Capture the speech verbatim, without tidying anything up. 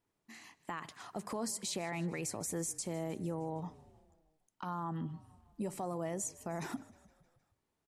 that. Of course, sharing resources to your um, your followers for